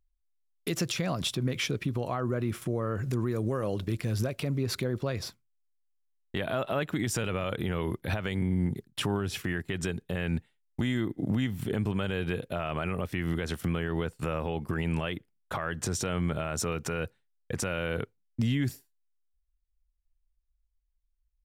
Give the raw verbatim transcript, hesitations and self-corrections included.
it's a challenge to make sure that people are ready for the real world, because that can be a scary place. Yeah, I, I like what you said about, you know, having chores for your kids, and, and we, we've implemented, um, I don't know if you guys are familiar with the whole green light card system. Uh, so it's a, it's a youth